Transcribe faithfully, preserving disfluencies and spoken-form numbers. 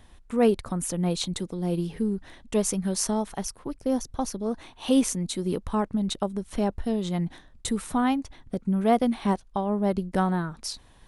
great consternation to the lady, who, dressing herself as quickly as possible, hastened to the apartment of the fair Persian, to find that Noureddin had already gone out.